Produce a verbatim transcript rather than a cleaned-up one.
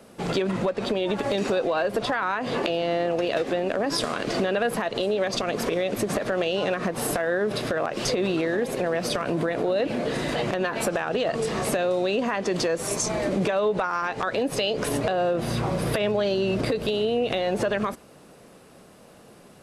give what the community input was a try, and we opened a restaurant. None of us had any restaurant experience except for me, and I had served for like two years in a restaurant in Brentwood, and that's about it. So we had to just go by our instincts of family cooking and Southern hospitality.